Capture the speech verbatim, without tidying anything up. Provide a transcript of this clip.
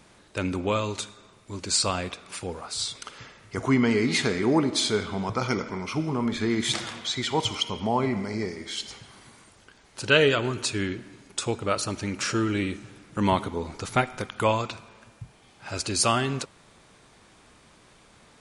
then the world will decide for us. Ja kui meie ise ei hoolitse oma tähelepanu suunamise eest, siis otsustab maailm meie eest. Today I want to talk about something truly remarkable, the fact that God has designed